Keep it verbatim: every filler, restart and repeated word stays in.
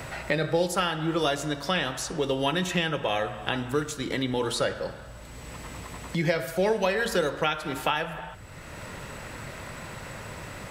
And it bolts on utilizing the clamps with a one inch handlebar on virtually any motorcycle. You have four wires that are approximately five